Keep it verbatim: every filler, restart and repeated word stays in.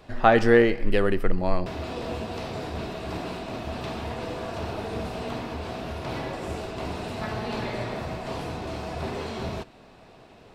hydrate, and get ready for tomorrow.